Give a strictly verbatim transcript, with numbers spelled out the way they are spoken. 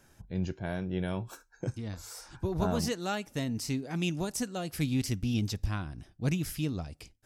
in Japan, you know? Yeah. But what um, was it like then to, I mean, what's it like for you to be in Japan? What do you feel like?